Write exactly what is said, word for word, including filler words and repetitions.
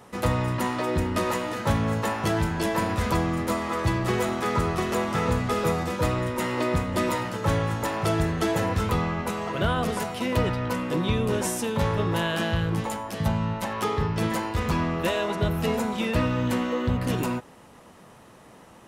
When I was a kid and you were Superman, there was nothing you